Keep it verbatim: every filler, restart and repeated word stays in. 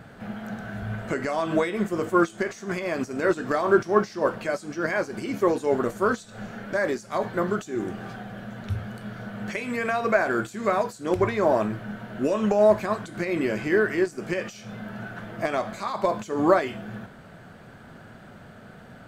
Pagan waiting for the first pitch from Hands, and there's a grounder towards short. Kessinger has it. He throws over to first. That is out number two. Pena now the batter. Two outs, nobody on. One ball count to Pena. Here is the pitch. And a pop up to right.